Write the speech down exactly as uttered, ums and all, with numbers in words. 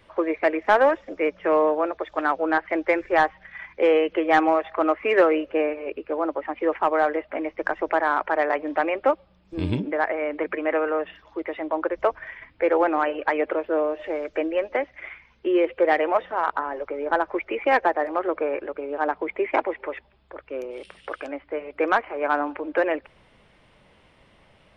judicializados. De hecho, bueno, pues con algunas sentencias eh, que ya hemos conocido y que, y que bueno, pues han sido favorables en este caso para, para el ayuntamiento. Uh-huh. de la, eh, del primero de los juicios en concreto, pero bueno, hay, hay otros dos eh, pendientes y esperaremos a, a lo que diga la justicia, acataremos lo que lo que diga la justicia, pues pues porque pues porque en este tema se ha llegado a un punto en el que